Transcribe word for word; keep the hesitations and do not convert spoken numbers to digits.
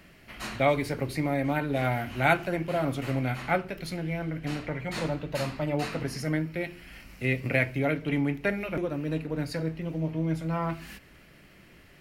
Dado que se aproxima además la, la alta temporada, nosotros tenemos una alta estacionalidad en, en nuestra región, por lo tanto esta campaña busca precisamente eh, reactivar el turismo interno. También hay que potenciar destinos como tú mencionabas,